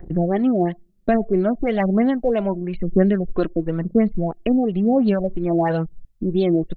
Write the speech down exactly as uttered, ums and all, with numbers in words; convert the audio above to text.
ciudadanía para que no se alarmen ante la movilización de los cuerpos de emergencia en el día y hora señalados, y bien,